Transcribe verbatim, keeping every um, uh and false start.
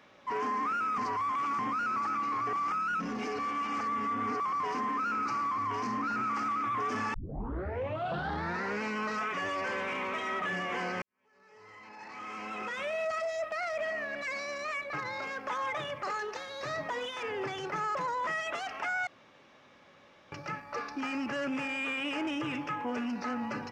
இந்த மேனியில் கொஞ்சம்